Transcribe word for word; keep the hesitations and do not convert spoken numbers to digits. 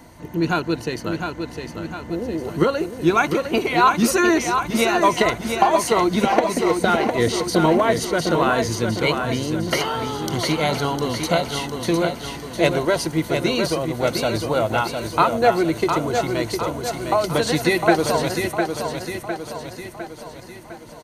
Let me, how, what it tastes like? How, what it tastes like? How, what it tastes like? Really? You like it? Yeah. You, like you serious? Yeah. You yeah. Serious? Okay. Yeah. Also, you know, I have to do a side dish. So my wife specializes in baked beans, and she adds her own little touch to it. And the recipe for these are on the website as well. Now, I'm never in the kitchen when she makes them, but she did give us a recipe.